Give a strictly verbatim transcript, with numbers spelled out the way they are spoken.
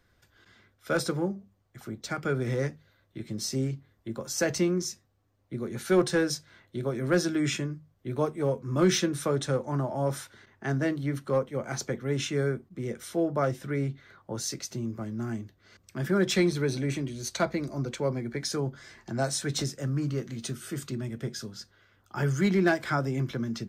First of all, if we tap over here, you can see you've got settings, you've got your filters, you've got your resolution, you've got your motion photo on or off, and then you've got your aspect ratio, be it four by three or sixteen by nine. Now, if you want to change the resolution, you're just tapping on the twelve megapixel, and that switches immediately to fifty megapixels. I really like how they implemented